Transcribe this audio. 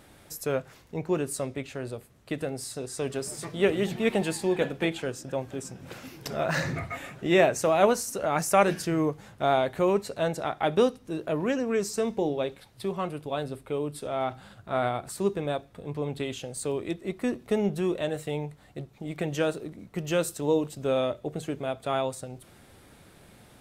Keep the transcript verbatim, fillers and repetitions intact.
Just uh, included some pictures of kittens, uh, so just you, you, you can just look at the pictures, don't listen. Uh, yeah, so I was I started to uh, code, and I, I built a really really simple, like two hundred lines of code, uh, uh, Sleepy map implementation. So it, it could, couldn't do anything. It, you can just could just load the OpenStreetMap tiles and